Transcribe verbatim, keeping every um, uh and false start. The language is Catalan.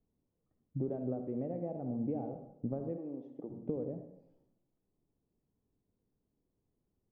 Durant la Primera Guerra Mundial va ser un instructor